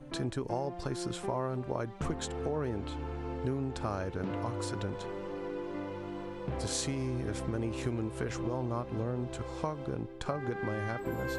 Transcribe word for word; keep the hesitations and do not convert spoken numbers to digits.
into all places far and wide twixt Orient, noontide, and Occident, to see if many human fish will not learn to hug and tug at my happiness.